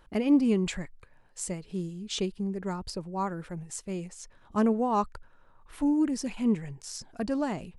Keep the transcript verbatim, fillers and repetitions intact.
"An Indian trick," said he, shaking the drops of water from his face. "On a walk, food is a hindrance, a delay.